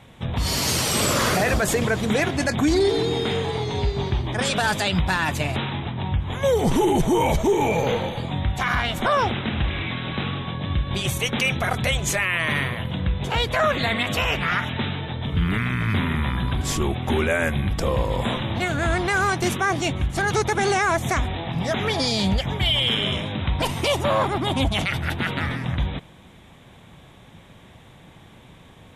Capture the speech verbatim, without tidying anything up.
L'erba sembra più verde da qui. Riposa in pace. Bistecche in partenza. Sei tu la mia cena? Mmm, succulento. No, no, ti sbagli. Sono tutte belle ossa. Yummy, yummy.